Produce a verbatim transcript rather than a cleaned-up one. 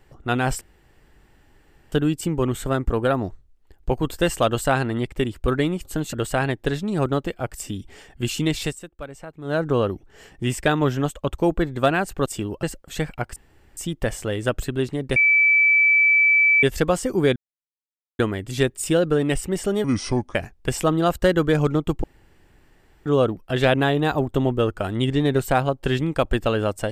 na následujícím bonusovém programu. Pokud Tesla dosáhne některých prodejních cen, dosáhne tržní hodnoty akcií vyšší než šest set padesát miliard dolarů, získá možnost odkoupit dvanáct procent všech akcí Tesly za přibližně deset. Je třeba si uvědomit, že cíle byly nesmyslně vysoké. Tesla měla v té době hodnotu dolarů a žádná jiná automobilka nikdy nedosáhla tržní kapitalizace